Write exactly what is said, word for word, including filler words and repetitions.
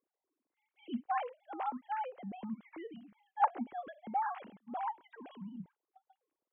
She fights alongside the main Scoobies up until the finale last week.